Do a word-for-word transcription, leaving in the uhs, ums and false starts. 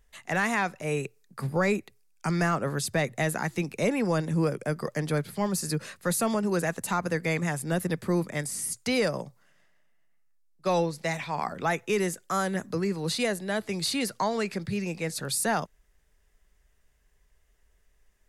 And I have a great amount of respect, as I think anyone who uh, enjoys performances do, for someone who is at the top of their game, has nothing to prove, and still goes that hard. Like, it is unbelievable. She has nothing. She is only competing against herself.